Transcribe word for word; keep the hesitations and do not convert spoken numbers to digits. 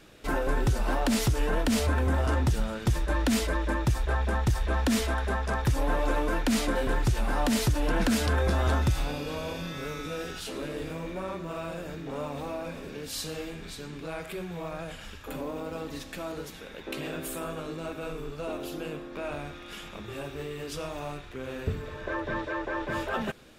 Sings in black and white, caught all these colors, but I can't find a lover who loves me back. I'm heavy as a heartbreak. I'm